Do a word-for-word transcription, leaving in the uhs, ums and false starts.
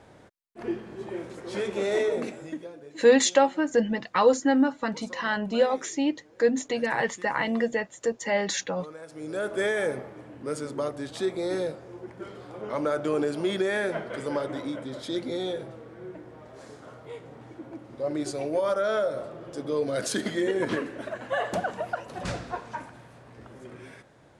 Füllstoffe sind mit Ausnahme von Titandioxid günstiger als der eingesetzte Zellstoff.